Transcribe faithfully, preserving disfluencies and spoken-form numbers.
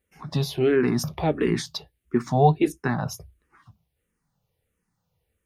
This release published before his death.